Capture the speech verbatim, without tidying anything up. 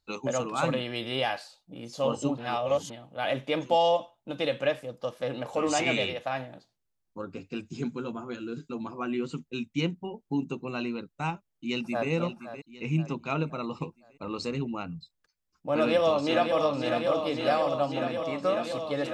Pero, es un Pero solo sobrevivirías. Año. Y son un año. El tiempo no tiene precio, entonces mejor un sí. año que diez años. Porque es que el tiempo es lo más, lo más valioso. El tiempo, junto con la libertad y el exacto, dinero, exacto. es intocable para los, para los seres humanos. Bueno, Diego, mira por dónde, porque ya un momentito, si quieres